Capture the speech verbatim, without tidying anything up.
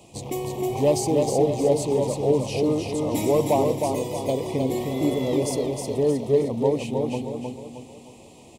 dresses, old dresses, old shirts, or war bonnets that can even elicit very great emotion among